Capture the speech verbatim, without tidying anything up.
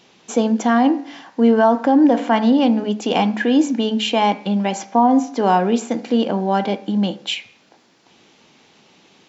Same time, we welcome the funny and witty entries being shared in response to our recently awarded image.